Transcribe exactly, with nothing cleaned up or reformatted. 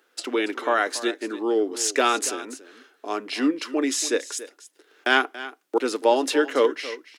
passed away in a car accident in rural Wisconsin on June twenty-sixth. Matt worked as a volunteer coach